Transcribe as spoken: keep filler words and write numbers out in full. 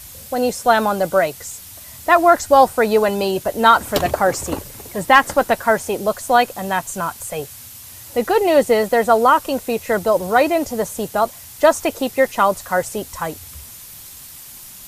when you slam on the brakes. That works well for you and me, but not for the car seat, because that's what the car seat looks like, and that's not safe. The good news is there's a locking feature built right into the seatbelt just to keep your child's car seat tight.